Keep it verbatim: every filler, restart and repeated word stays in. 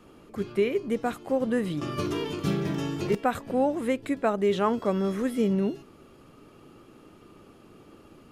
Écoutez des parcours de vie. Des parcours vécus par des gens comme vous et nous,